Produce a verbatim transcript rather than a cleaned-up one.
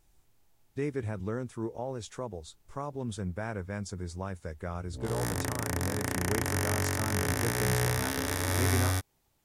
David had learned through all his troubles, problems and bad events of his life that God is good all the time and that if you wait for God's time then good things will happen. Maybe not